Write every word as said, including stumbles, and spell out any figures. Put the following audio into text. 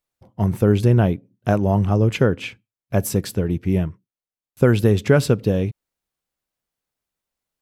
on Thursday night at Long Hollow Church at six thirty p.m. Thursday's dress-up day